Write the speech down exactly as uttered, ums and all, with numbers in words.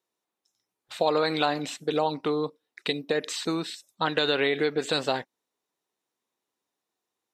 The following lines belong to Kintetsus under the Railway Business Act.